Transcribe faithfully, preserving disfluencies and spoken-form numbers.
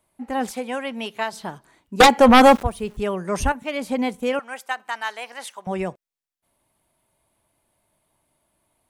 Entra el Señor en mi casa, ya ha tomado posición. Los ángeles en el cielo no están tan alegres como yo.